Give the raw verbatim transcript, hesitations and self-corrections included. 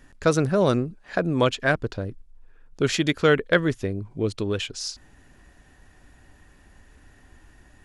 Cousin Helen hadn't much appetite, though she declared everything was delicious.